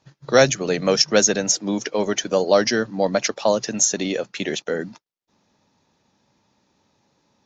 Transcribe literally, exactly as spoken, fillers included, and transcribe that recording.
Gradually most residents moved over to the larger, more metropolitan city of Petersburg.